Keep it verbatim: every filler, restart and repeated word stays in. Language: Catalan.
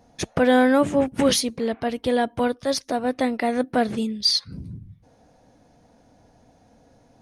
Però no fou possible, perquè la porta estava tancada per dins.